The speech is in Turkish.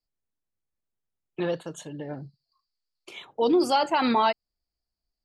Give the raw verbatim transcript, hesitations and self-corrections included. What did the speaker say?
Evet, hatırlıyorum. Onun zaten